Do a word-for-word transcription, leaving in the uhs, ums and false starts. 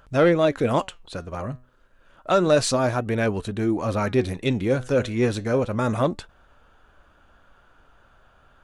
"Very likely not," said the Baron, "unless I had been able to do as I did in India thirty years ago at a manhunt."